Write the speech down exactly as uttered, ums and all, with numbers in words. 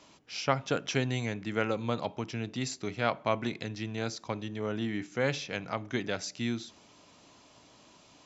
structured training and development opportunities to help public engineers continually refresh and upgrade their skills